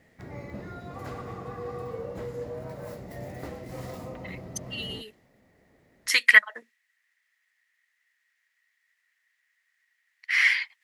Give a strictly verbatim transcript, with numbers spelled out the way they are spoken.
Y sí, claro.